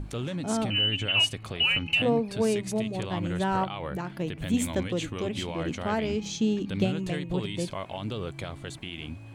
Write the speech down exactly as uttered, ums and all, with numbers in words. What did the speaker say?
The limits can vary drastically from ten to sixty kilometers per hour, depending on which road you are driving. The military police are on the lookout for speeding.